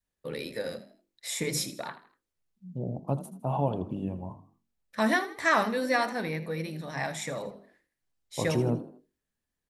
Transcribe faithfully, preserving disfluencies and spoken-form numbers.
有了一个学期吧。哦，啊，他后来有毕业吗？好像他好像就是要特别规定说还要修哦，就要修